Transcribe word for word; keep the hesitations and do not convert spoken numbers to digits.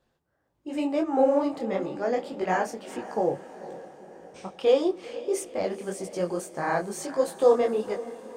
E vender muito, minha amiga. Olha que graça que ficou. Ok? Espero que vocês tenham gostado. Se gostou, minha amiga,